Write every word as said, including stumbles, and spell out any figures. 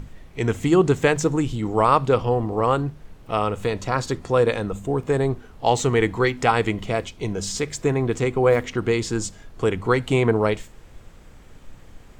In the field defensively, he robbed a home run uh, on a fantastic play to end the fourth inning. Also made a great diving catch in the sixth inning to take away extra bases. Played a great game in right field.